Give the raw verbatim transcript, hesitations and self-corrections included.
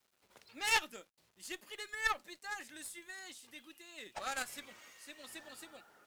Merde! J'ai pris les murs! Putain, je le suivais! Je suis dégoûté! Voilà, c'est bon, c'est bon, c'est bon, c'est bon.